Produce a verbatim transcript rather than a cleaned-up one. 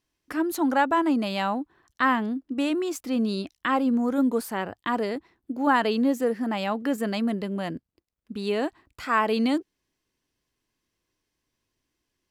ओंखाम संग्रा बानायनायाव आं बे मिस्थ्रिनि आरिमु रोंग'सार आरो गुवारै नोजोर होनायाव गोजोन्नाय मोन्दोंमोन। बियो थारैनो